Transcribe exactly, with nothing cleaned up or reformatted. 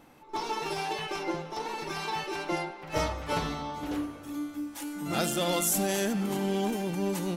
از آسمون